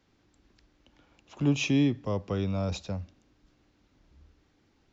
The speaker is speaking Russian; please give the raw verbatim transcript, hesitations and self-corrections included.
включи папа и настя